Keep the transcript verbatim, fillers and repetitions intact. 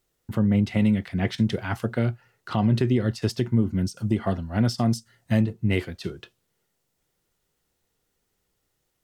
for maintaining a connection to Africa common to the artistic movements of the Harlem Renaissance and Negritude.